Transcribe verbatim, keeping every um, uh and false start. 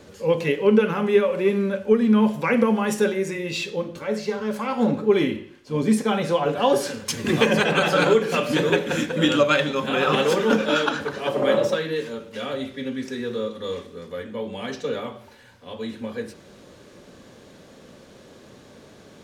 Okay, und dann haben wir den Uli noch, Weinbaumeister lese ich und dreißig Jahre Erfahrung. Uli, so siehst du gar nicht so alt aus. Absolut, absolut. Mittlerweile noch mehr. Ja, hallo, äh, auch von meiner Seite. Äh, ja, ich bin ein bisschen hier der, der Weinbaumeister, ja, aber ich mache jetzt